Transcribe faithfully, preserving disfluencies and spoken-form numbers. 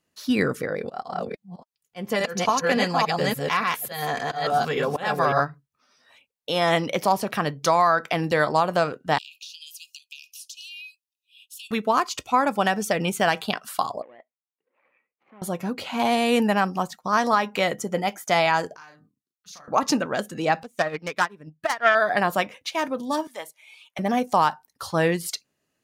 hear very well. And so they're talking in like on this accent of, you know, whatever. And it's also kind of dark, and there are a lot of the that we watched part of one episode, and he said, I can't follow it. I was like, okay. And then I'm like, well, I like it. So the next day I, I started watching the rest of the episode, and it got even better. And I was like, Chad would love this. And then I thought, closed